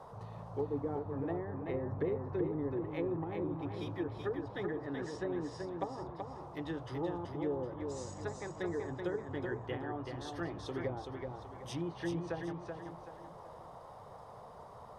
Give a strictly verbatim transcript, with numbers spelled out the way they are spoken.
What we got from there is basically when you're in an A minor, you can keep your first finger in the same spot and just drop your second finger and third finger down some strings. So we got G string second,